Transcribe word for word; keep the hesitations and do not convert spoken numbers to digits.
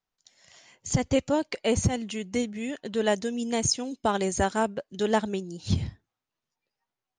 Cette époque est celle du début de la domination par les Arabes de l'Arménie.